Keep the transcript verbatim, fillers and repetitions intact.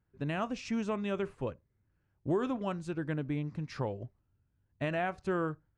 The, now the shoe's on the other foot. We're the ones that are going to be in control. And after